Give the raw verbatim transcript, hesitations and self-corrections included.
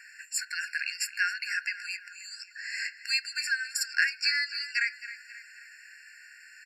Setelah terinstall di H P-mu Ibu, Bu Ibu bisa langsung aja nih ngerek-ngerek.